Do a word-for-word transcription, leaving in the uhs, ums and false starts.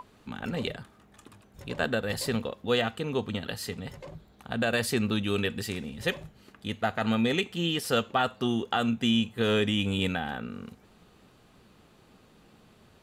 Mana ya? Kita ada resin kok. Gue yakin gue punya resin ya. Ada resin tujuh unit di sini. Sip. Kita akan memiliki sepatu anti kedinginan.